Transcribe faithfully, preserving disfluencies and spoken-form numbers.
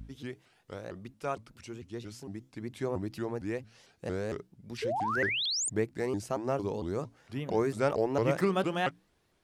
Peki e, bitti artık bu çocuk yaşasın, bitti bitiyor mu bitiyor mu diye e, bu şekilde bekleyen insanlar da oluyor. Değil mi? O yüzden onlara yıkılmadım ya.